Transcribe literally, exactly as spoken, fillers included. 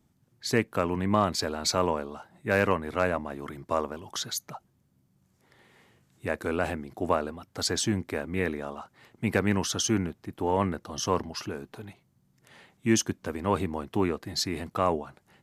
Seikkailuni Maanselän saloilla ja eroni rajamajurin palveluksesta. Jääkö lähemmin kuvailematta se synkeä mieliala, minkä minussa synnytti tuo onneton sormuslöytöni. Jyskyttävin ohimoin tuijotin siihen kauan,